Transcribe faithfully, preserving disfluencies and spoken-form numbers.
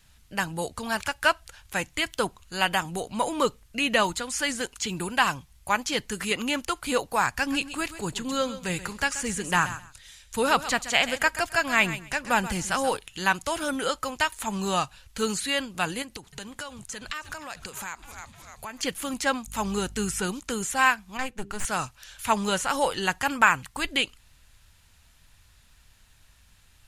Đảng bộ công an các cấp phải tiếp tục là đảng bộ mẫu mực đi đầu trong xây dựng chỉnh đốn Đảng, quán triệt thực hiện nghiêm túc hiệu quả các nghị quyết của Trung ương về công tác xây dựng Đảng, phối hợp chặt chẽ với các cấp các ngành, các đoàn thể xã hội làm tốt hơn nữa công tác phòng ngừa, thường xuyên và liên tục tấn công, trấn áp các loại tội phạm, quán triệt phương châm phòng ngừa từ sớm từ xa ngay từ cơ sở, phòng ngừa xã hội là căn bản quyết định.